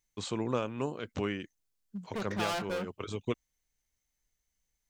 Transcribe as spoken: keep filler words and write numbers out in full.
solo un anno e poi ho cambiato e Peccato. ho preso quello